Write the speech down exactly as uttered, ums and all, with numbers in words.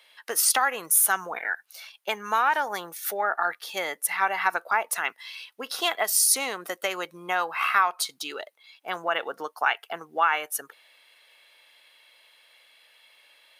but starting somewhere and modeling for our kids how to have a quiet time. We can't assume that they would know how to do it and what it would look like and why it's important.